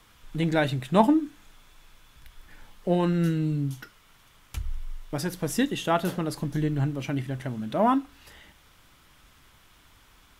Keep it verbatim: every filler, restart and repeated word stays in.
den gleichen Knochen. Und was jetzt passiert, ich starte jetzt mal das Kompilieren, kann wahrscheinlich wieder einen kleinen Moment dauern.